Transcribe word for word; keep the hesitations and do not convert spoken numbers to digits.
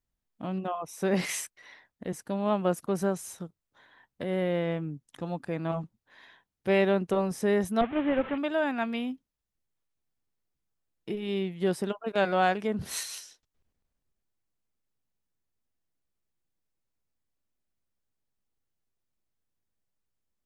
Oh, no sé, es, es como ambas cosas, eh, como que no. Pero entonces, no, prefiero que me lo den a mí y yo se lo regalo a alguien.